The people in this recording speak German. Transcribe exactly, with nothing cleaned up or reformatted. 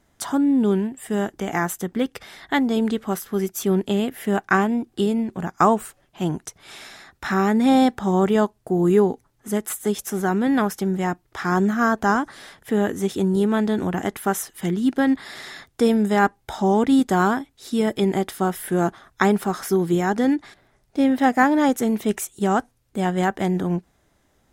첫눈 für der erste Blick, an dem die Postposition 에 für an, in oder auf hängt. 반해버렸고요 setzt sich zusammen aus dem Verb 반하다 für sich in jemanden oder etwas verlieben, dem Verb 버리다 hier in etwa für einfach so werden, dem Vergangenheitsinfix 였, der Verbendung